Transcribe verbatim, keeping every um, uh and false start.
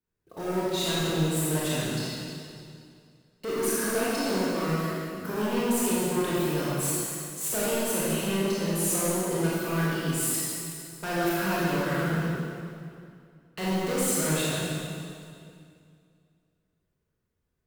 Old Japanese legend. It was collected in the book Gleanings in Border Fields, Studies of Hand and Soul in the Far East by Lafcadio Hearn. And this version